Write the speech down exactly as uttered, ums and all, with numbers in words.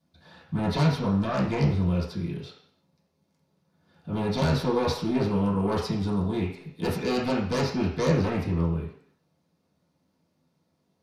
I mean, the Giants won nine games in the last two years. I mean, the Giants for the last three years were one of the worst teams in the league. If it had been basically as bad as any team in the league.